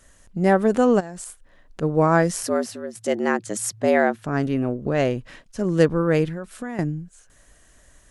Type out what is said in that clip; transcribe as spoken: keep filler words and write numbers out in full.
Nevertheless, the wise sorceress did not despair of finding a way to liberate her friends.